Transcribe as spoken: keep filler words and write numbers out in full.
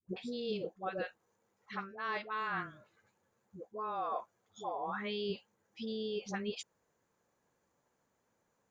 ที่หนูพอจะทำได้บ้างหนูก็ขอให้พี่ซันนี่